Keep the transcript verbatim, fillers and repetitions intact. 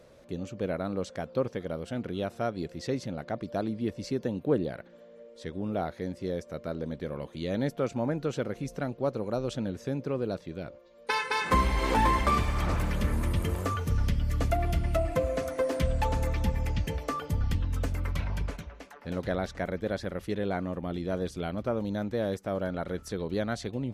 que no superarán los catorce grados en Riaza, dieciséis en la capital y diecisiete en Cuéllar, según la Agencia Estatal de Meteorología. En estos momentos se registran cuatro grados en el centro de la ciudad. En lo que a las carreteras se refiere, la normalidad es la nota dominante a esta hora en la red segoviana, según